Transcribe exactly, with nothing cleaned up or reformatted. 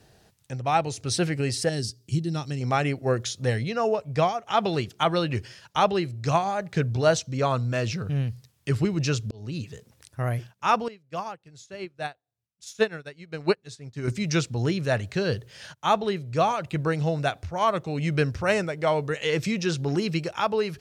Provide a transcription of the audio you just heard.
And the Bible specifically says he did not many mighty works there. You know what? God, I believe, I really do. I believe God could bless beyond measure mm. if we would just believe it. All right. I believe God can save that sinner that you've been witnessing to if you just believe that he could. I believe God could bring home that prodigal you've been praying that God would bring. If you just believe, he, I believe